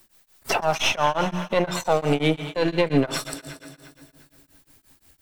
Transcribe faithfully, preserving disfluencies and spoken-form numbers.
Tá Seán ina chónaí i limneach.